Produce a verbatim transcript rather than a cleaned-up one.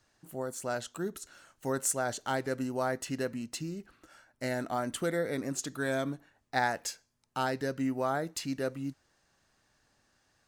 forward slash groups forward slash I W Y T W T, and on Twitter and Instagram at I W Y T W T.